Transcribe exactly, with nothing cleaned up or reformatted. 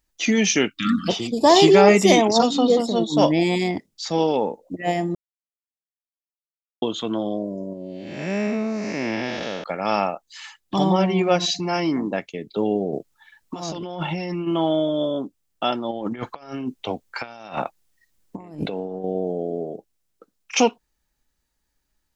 九州ってき日帰日り温帰り泉多そうそうそういんですもんそうそう。ね。そう。羨まこう、そのから、あ泊まりはしないんだけど、あ、ま、そはい、の辺の、あの、旅館とか、えっはい。と、ちょっ